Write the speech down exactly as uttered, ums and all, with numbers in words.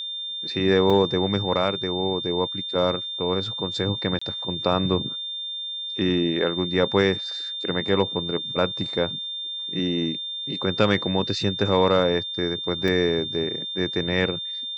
Sí, debo, debo mejorar, debo, debo aplicar todos esos consejos que me estás contando y algún día pues créeme que los pondré en práctica y, y cuéntame cómo te sientes ahora este, después de, de, de tener